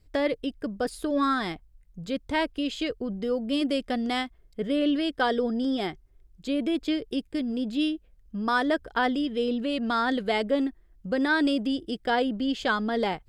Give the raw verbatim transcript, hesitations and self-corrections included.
तर इक बस्सोआं ऐ जित्थै किश उद्योगें दे कन्नै रेलवे कालोनी ऐ जेह्दे च इक निजी मालक आह्‌ली रेलवे माल वैगन बनाने दी इकाई बी शामल ऐ।